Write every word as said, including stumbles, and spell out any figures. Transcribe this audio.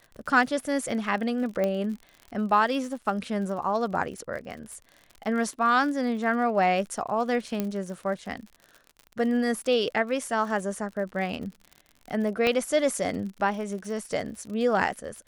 The consciousness inhabiting the brain embodies the functions of all the body's organs and responds in a general way to all their changes of fortune. But in this state, every cell has a separate brain, and the greatest citizen, by his existence, realizes